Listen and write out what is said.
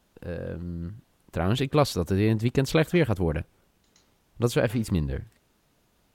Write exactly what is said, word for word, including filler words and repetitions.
Um, trouwens, ik las dat het in het weekend slecht weer gaat worden. Dat is wel even iets minder.